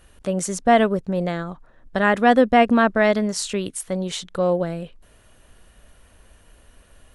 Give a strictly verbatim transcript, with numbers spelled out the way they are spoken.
Things is better with me now, but I'd rather beg my bread in the streets than you should go away.